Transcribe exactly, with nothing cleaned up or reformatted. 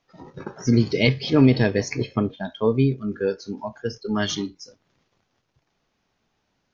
Sie liegt elf Kilometer westlich von Klatovy und gehört zum Okres Domažlice.